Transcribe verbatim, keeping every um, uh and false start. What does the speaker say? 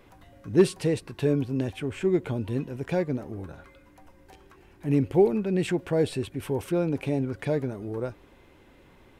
This test determines the natural sugar content of the coconut water. An important initial process before filling the cans with coconut water